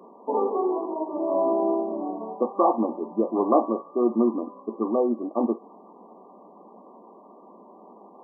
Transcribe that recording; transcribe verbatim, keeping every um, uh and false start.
The fragmented yet relentless third movement, it delays and under